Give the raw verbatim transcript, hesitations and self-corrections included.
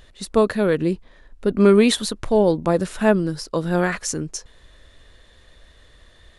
She spoke hurriedly, but Maurice was appalled by the firmness of her accent.